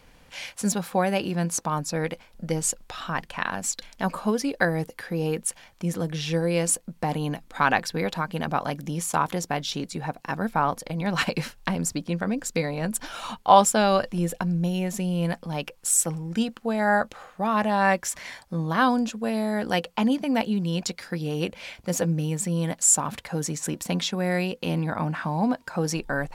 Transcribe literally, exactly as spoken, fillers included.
since before they even sponsored this podcast. Now, Cozy Earth creates these luxurious bedding products. We are talking about like the softest bed sheets you have ever felt in your life. I'm speaking from experience. Also, these amazing like sleepwear products, loungewear, like anything that you need to create this amazing, soft, cozy sleep sanctuary in your own home, Cozy Earth